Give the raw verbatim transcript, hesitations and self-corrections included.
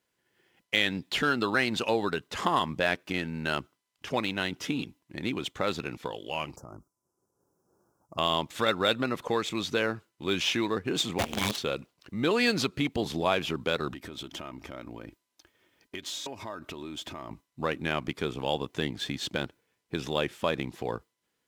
and turned the reins over to Tom back in uh, twenty nineteen, and he was president for a long time. Um, Fred Redmond, of course, was there. Liz Shuler. This is what he said. Millions of people's lives are better because of Tom Conway. It's so hard to lose Tom right now because of all the things he spent his life fighting for.